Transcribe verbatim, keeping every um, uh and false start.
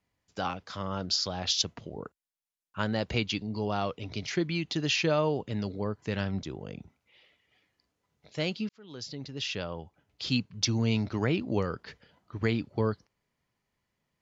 dot com slash support. On that page, you can go out and contribute to the show and the work that I'm doing. Thank you for listening to the show. Keep doing great work. Great work